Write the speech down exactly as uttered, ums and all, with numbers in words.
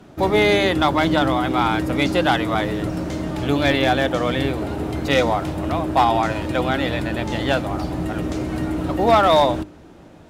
ကိုဗစ်နောက်ပိုင်းကျတော့အဲ့မှာသပင်ကျက်တာတွေပါလူငယ်တွေကလည်းတော်တော်လေးကိုကျဲသွားတယ်ပေါ့နော်ပါသွားတယ်လုပ်ငန်းတွေလည်းနည်းနည်းပြန်ရပ်သွားတာပေါ့အဲ့လိုအခုကတော့